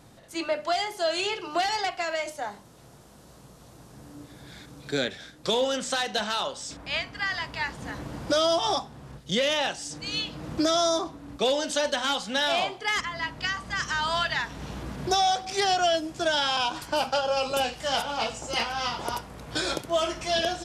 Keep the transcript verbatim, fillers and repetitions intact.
Si me puedes oír, mueve la cabeza. Good. Go inside the house. Entra a la casa. No. Yes. Sí. No. Go inside the house now. Entra a la casa ahora. No quiero entrar a la casa. ¿Por qué?